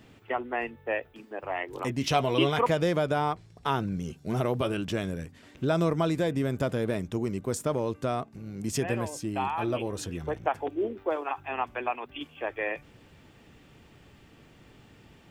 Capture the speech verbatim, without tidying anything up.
sostanzialmente in regola. E diciamolo, il non pro- accadeva da anni una roba del genere. La normalità è diventata evento, quindi questa volta mh, vi siete Però, messi Dani, al lavoro seriamente. Questa comunque è una, è una bella notizia che